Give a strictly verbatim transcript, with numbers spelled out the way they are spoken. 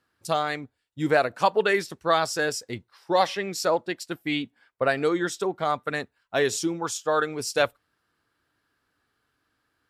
time. You've had a couple days to process a crushing Celtics defeat, but I know you're still confident. I assume we're starting with Steph.